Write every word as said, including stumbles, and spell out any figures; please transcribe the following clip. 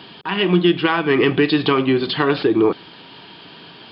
I hate when you're driving and bitches don't use a turn signal.